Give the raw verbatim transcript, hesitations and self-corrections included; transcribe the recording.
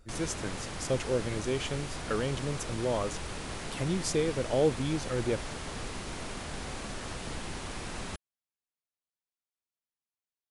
Existence, such organizations, arrangements, and laws, can you say that all these are the